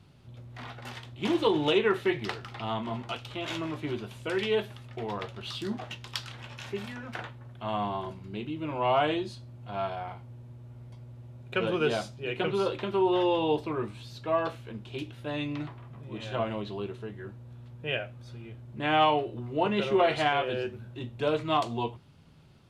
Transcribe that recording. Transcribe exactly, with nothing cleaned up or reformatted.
He was a later figure. Um, I can't remember if he was a thirtieth or a Pursuit figure. Um, maybe even a Rise. Uh, comes but, with this. Yeah, yeah, it, comes, comes with a, it comes with a little sort of scarf and cape thing, which yeah. is how I know he's a later figure. Yeah. So you. Now, one issue I have is it does not look